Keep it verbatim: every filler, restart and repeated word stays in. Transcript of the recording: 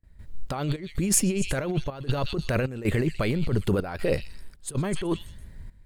தாங்கள் பிசிஐ தரவு பாதுகாப்பு தரநிலைகளை பயன்படுத்துவதாக சொமாட்டோ